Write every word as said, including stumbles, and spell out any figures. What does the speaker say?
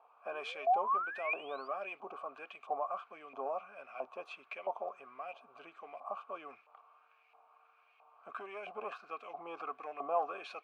N E C Token betaalde in januari een boete van dertien komma acht miljoen dollar en Hitachi Chemical in maart drie komma acht miljoen. Een curieus bericht dat ook meerdere bronnen melden is dat